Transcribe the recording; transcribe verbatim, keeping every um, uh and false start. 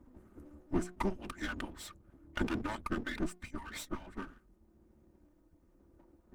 with gold handles and a knocker made of pure silver.